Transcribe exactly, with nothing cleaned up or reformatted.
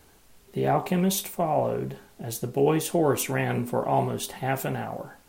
The alchemist followed, as the boy's horse ran for almost half an hour.